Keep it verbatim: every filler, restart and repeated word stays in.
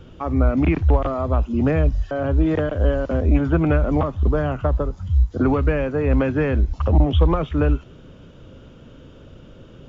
عندنا ميت وأضعف الإيمان. هذه يلزمنا نواصلوا بها خاطر الوباء هذايا مازال ما وصلناش لل